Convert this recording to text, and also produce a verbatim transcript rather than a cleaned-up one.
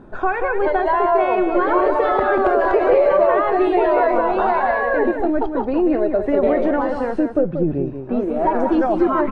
Carter with us today. Welcome. Thank you so much for being here with us. The original super beauty. The sexy super